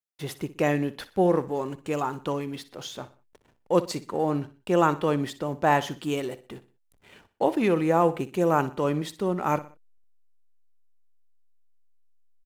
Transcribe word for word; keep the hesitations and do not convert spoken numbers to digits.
käynyt Porvoon Kelan toimistossa. Otsikko on Kelan toimistoon pääsy kielletty. Ovi oli auki Kelan toimistoon ar-